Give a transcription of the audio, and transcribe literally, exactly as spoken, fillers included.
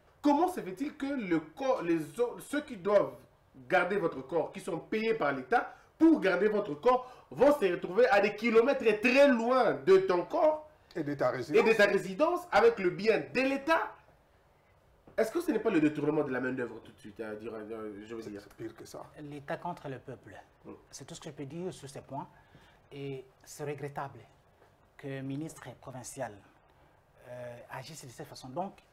Comment se fait-il que le corps, les, ceux qui doivent garder votre corps, qui sont payés par l'État pour garder votre corps, vont se retrouver à des kilomètres très loin de ton corps et de ta résidence, et de ta résidence avec le bien de l'État? Est-ce que ce n'est pas le détournement de la main-d'œuvre tout de suite à dire, je veux dire? C'est pire que ça. L'État contre le peuple. Hum. C'est tout ce que je peux dire sur ces points. Et c'est regrettable que le ministre provincial euh, agisse de cette façon. Donc,